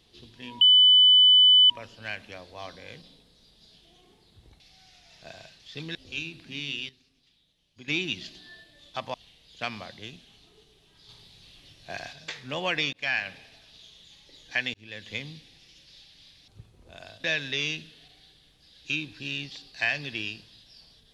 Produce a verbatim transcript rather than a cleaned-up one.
Supreme Personality of Godhead. Uh, similarly, if he is released upon somebody, uh, nobody can annihilate him. Uh, similarly, if he is angry